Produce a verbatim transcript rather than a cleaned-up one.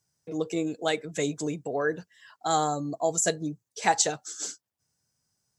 looking like vaguely bored. Um, all of a sudden you catch a